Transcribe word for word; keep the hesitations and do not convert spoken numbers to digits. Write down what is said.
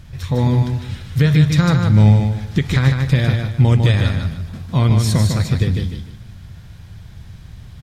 Rendre véritablement de caractère moderne en sciences académiques.